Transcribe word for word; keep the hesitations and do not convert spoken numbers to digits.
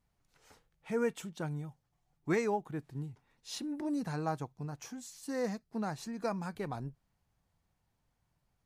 해외 출장이요? 왜요? 그랬더니 신분이 달라졌구나, 출세했구나 실감하게 만